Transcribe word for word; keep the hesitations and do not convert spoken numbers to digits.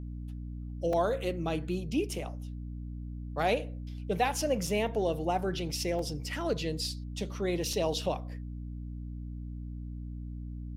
or it might be detailed, right? You know, that's an example of leveraging sales intelligence to create a sales hook.